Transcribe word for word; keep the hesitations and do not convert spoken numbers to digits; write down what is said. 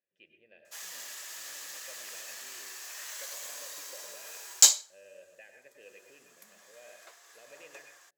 กลิ่นที่ไหนแล้วก็มีหลายอันที่เจ้าของร้านก็คิดก่อนว่าเออดังนั้นจะเกิดอะไรขึ้นเพราะว่าเราไม่ได้นัด